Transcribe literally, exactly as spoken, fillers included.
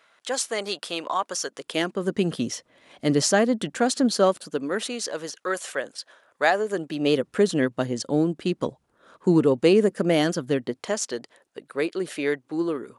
Just then he came opposite the camp of the Pinkies, and decided to trust himself to the mercies of his Earth friends, rather than be made a prisoner by his own people, who would obey the commands of their detested but greatly feared Boolaroo.